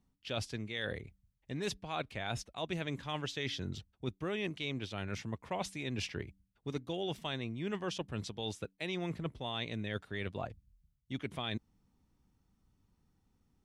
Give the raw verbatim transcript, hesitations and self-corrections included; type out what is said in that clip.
Justin Gary. In this podcast, I'll be having conversations with brilliant game designers from across the industry with a goal of finding universal principles that anyone can apply in their creative life. You could find